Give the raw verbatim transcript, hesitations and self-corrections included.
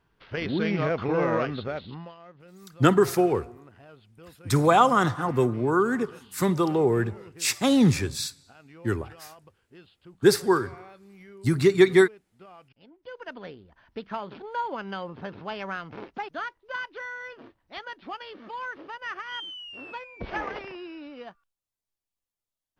We have learned that Marvin... Number four, dwell on how the word from the Lord changes your life. This word, you get your... your Indubitably, because no one knows his way around space. Duck Dodgers in the twenty-fourth and a half century!